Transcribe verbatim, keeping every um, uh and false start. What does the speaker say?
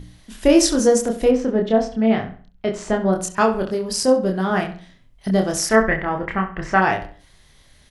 face was as the face of a just man. Its semblance outwardly was so benign, and of a serpent all the trunk beside.